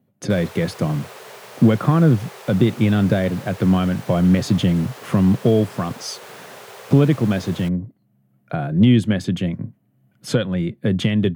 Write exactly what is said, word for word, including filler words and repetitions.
today's guest on. We're kind of a bit inundated at the moment by messaging from all fronts. Political messaging, uh, news messaging, certainly agendered